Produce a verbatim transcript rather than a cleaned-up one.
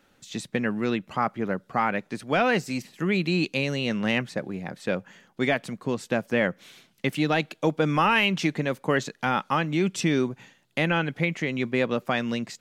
It's just been a really popular product, as well as these three D alien lamps that we have. So we got some cool stuff there. If you like Open Minds, you can, of course, uh, on YouTube and on the Patreon, you'll be able to find links